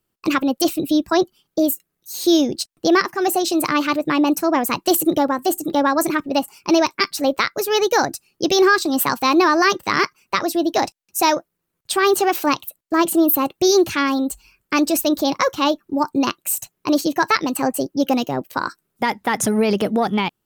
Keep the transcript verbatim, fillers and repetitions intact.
and having a different viewpoint is huge. The amount of conversations I had with my mentor where I was like, this didn't go well, this didn't go well, I wasn't happy with this. And they went, actually, that was really good. You're being harsh on yourself there. No, I like that. That was really good. So trying to reflect, like Simeon said, being kind and just thinking, okay, what next? And if you've got that mentality, you're going to go far. That That's a really good what next.